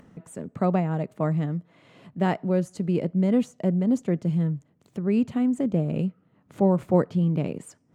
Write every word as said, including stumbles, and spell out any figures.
probiotic for him that was to be administ- administered to him three times a day for fourteen days.